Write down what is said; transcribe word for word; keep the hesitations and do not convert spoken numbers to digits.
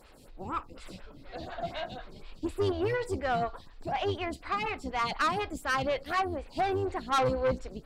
You see, years ago, eight years prior to that, I had decided I was heading to Hollywood to be